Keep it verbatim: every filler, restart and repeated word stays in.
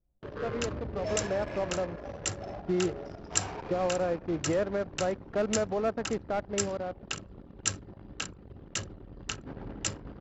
कभी ऐसा प्रॉब्लम नया प्रॉब्लम कि क्या हो रहा है कि गियर में बाइक, कल मैं बोला था कि स्टार्ट नहीं हो रहा था।